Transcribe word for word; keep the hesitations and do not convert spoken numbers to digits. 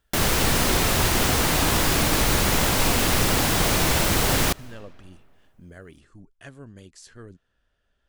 Penelope marry whoever makes her